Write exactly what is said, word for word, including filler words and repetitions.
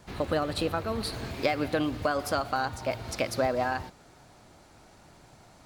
Hope we all achieve our goals. Yeah, we've done well so far to get to get to where we are.